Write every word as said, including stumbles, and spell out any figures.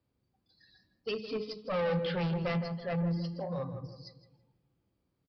This is poetry that transforms.